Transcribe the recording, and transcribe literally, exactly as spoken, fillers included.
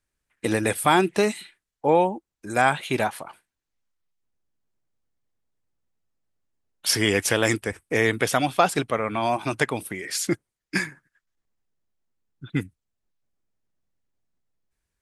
¿El elefante o la jirafa? Sí, excelente. Eh, empezamos fácil, pero no, no te confíes.